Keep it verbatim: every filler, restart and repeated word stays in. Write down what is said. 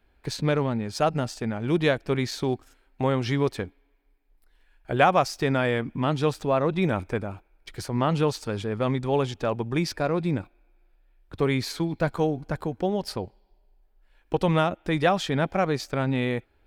smerovanie, zadná stena, ľudia, ktorí sú v mojom živote. A ľavá stena je manželstvo a rodina, teda. Keď som v manželstve, že je veľmi dôležité, alebo blízka rodina, ktorí sú takou, takou pomocou. Potom na tej ďalšej, na pravej strane je